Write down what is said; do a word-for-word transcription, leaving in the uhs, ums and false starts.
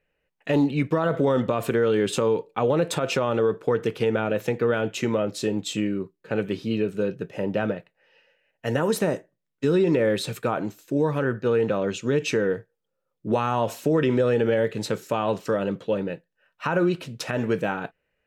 And you brought up Warren Buffett earlier, so I want to touch on a report that came out, I think around two months into kind of the heat of the, the pandemic. And that was that billionaires have gotten four hundred billion dollars richer while forty million Americans have filed for unemployment. How do we contend with that?